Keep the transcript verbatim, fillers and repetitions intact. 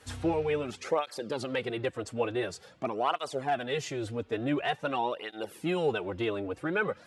four-wheelers, trucks, it doesn't make any difference what it is. But a lot of us are having issues with the new ethanol in the fuel that we're dealing with. Remember,